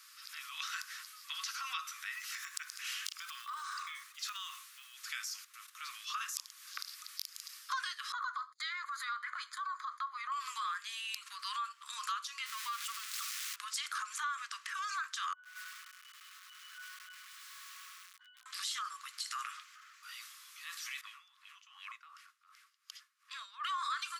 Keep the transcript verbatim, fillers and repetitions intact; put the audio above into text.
아니 너 너무 착한 거 같은데. 그래도 뭐 그 이천 원 뭐 어떻게 했어? 그래서 뭐 화냈어? 아, 네 화가 났지. 그래서 야 내가 이천 원 받다고 이러는 건 아니고 너랑 어 나중에 너가 좀 뭐지 감사함을 더 표현할 줄 알. 무시하는 거 있지 나를. 아이고 걔네 둘이 너무 너무 좀 어리다. 야 어려 아니 근데